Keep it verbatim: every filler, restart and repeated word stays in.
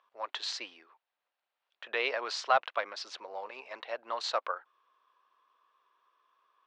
Want to see you. Today I was slapped by Missus Maloney and had no supper.